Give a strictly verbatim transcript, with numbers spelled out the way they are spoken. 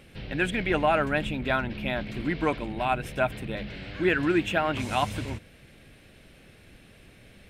And there's going to be a lot of wrenching down in camp because we broke a lot of stuff today. We had a really challenging obstacle